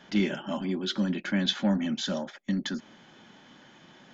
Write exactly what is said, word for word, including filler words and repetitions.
idea how he was going to transform himself into